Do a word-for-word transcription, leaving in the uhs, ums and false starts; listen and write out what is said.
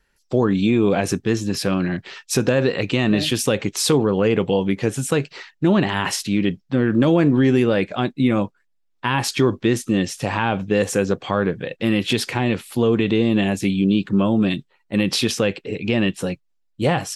for you as a business owner. So that again, it's just like, it's so relatable because it's like, no one asked you to, or no one really like, you know, asked your business to have this as a part of it. And it just kind of floated in as a unique moment. And it's just like, again, it's like, yes,